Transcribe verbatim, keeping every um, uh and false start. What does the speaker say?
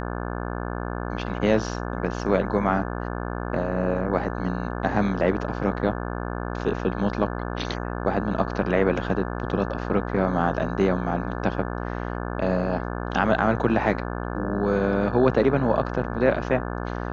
مش انحياز، بس وائل جمعة آه، واحد من أهم لعيبة أفريقيا في في المطلق، واحد من أكتر اللعيبة اللي خدت بطولات أفريقيا مع الأندية ومع المنتخب. آه، عمل عمل كل حاجة، وهو تقريبا هو أكتر مدافع